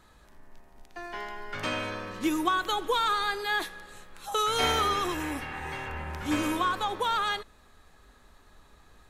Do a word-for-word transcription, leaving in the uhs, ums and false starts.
You are the one. Ooh, you are the one.